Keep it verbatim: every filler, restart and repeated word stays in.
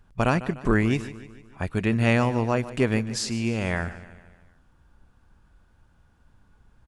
But I could breathe. I could inhale the life-giving sea air.